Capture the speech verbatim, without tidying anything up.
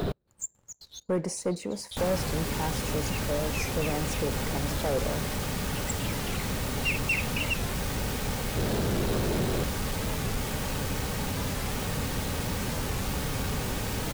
Where deciduous forest and pastures occurs, the landscape becomes fertile.